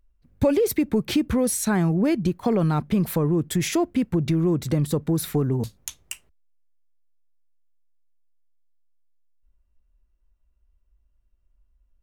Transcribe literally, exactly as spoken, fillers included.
Police pipo keep road sign wey di colour na pink for road to show pipo di road dem suppose follow.